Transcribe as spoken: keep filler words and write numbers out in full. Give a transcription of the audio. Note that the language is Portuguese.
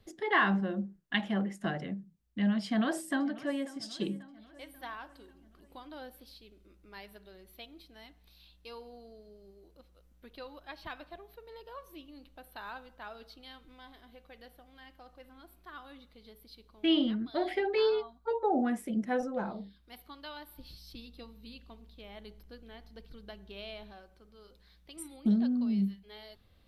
esperava aquela história. Eu não tinha Não noção tinha do que eu ia noção do que eu ia assistir. assistir. Exato. Quando eu assisti mais adolescente, né? Eu. Porque eu achava que era um filme legalzinho que passava e tal. Eu tinha uma recordação, né? Aquela coisa nostálgica de assistir com a minha Sim, um mãe e filme tal. comum, assim, casual. Mas quando eu assisti, que eu vi como que era e tudo, né? Tudo aquilo da guerra, tudo. Tem muita coisa, Sim. né?